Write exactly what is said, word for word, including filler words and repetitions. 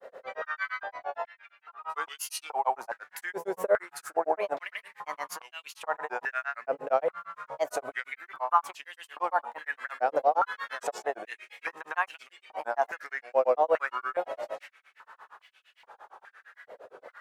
What was that? two thirty to four in the morning, and then so we started at um, nine, and so we got volunteers around the clock, and so we did midnight, and all the way through.